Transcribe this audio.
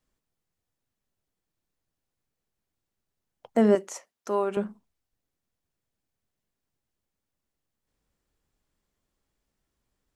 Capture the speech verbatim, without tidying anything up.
Evet, doğru.